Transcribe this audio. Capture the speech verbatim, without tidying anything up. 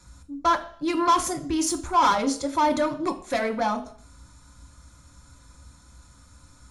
But you mustn't be surprised if I don't look very well.